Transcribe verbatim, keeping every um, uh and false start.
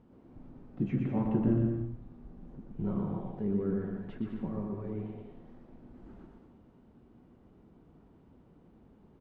Did you talk to them? No, they were too far away.